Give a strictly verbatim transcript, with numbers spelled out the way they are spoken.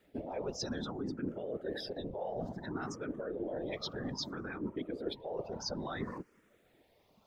I would say there's always been politics involved, and that's been part of the learning experience for them, because there's politics in life.